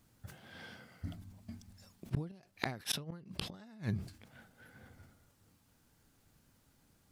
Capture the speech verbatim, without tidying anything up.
What an excellent plan.